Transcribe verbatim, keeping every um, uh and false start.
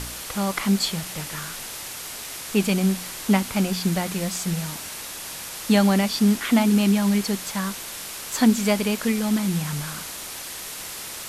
더 감추었다가 이제는 나타내신 바 되었으며 영원하신 하나님의 명을 조차 선지자들의 글로 말미암아